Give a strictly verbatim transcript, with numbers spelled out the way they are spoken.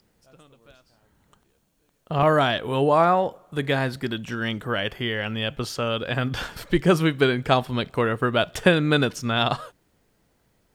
All right. Well, while the guys get a drink right here on the episode, and because we've been in compliment corner for about ten minutes now,